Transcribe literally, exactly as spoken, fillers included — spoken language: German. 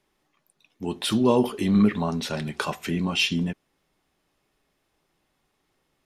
Wozu auch immer man seine Kaffeemaschine